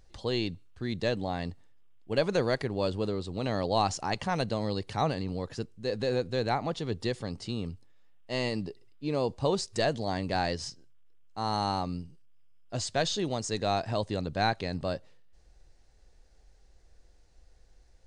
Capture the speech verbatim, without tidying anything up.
played pre-deadline, whatever the record was, whether it was a winner or a loss, I kind of don't really count it anymore because they're, they're, they're that much of a different team. And, you know, post-deadline, guys, um, especially once they got healthy on the back end, but